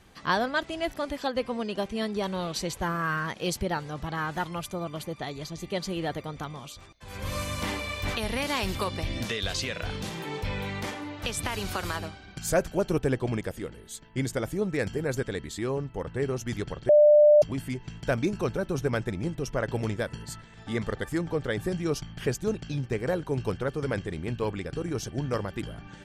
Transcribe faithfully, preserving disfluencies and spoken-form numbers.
Adán Martínez, concejal de comunicación, ya nos está esperando para darnos todos los detalles, así que enseguida te contamos. Herrera en COPE. De la Sierra. Estar informado. S A T cuatro Telecomunicaciones. Instalación de antenas de televisión, porteros, videoporteros, wifi, también contratos de mantenimientos para comunidades. Y en protección contra incendios, gestión integral con contrato de mantenimiento obligatorio según normativa.